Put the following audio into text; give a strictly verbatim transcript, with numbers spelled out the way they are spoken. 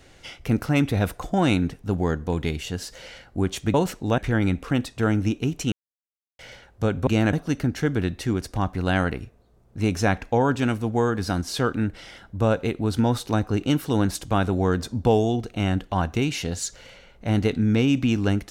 can claim to have coined the word bodacious, which both appearing in print during the eighteenth century, but organically contributed to its popularity. The exact origin of the word is uncertain, but it was most likely influenced by the words bold and audacious, and it may be linked